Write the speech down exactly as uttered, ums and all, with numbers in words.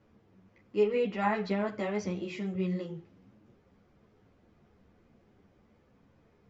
Gateway Drive, Gerald Terrace and Yishun Green Link.